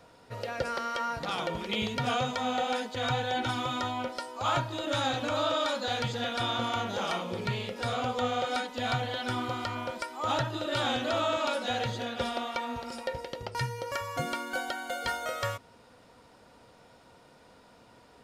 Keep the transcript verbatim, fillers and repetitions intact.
धावनी तव चरणा आतुरलो दर्शना धावनी तव चरणा आतुरलो दर्शना